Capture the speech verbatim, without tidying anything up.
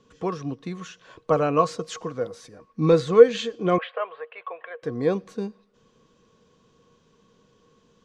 expor os motivos para a nossa discordância. Mas hoje não estamos aqui concretamente